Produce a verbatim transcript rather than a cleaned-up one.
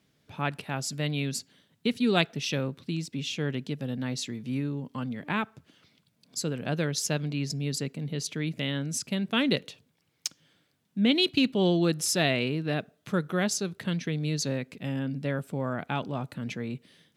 podcast venues. If you like the show, please be sure to give it a nice review on your app so that other seventies music and history fans can find it. Many people would say that progressive country music, and therefore outlaw country,